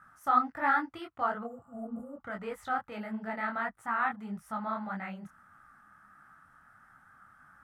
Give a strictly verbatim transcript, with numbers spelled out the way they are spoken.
सङ्क्रान्ति पर्व आन्ध्र प्रदेश र तेलङ्गानामा चार दिनसम्म मनाइन्छ।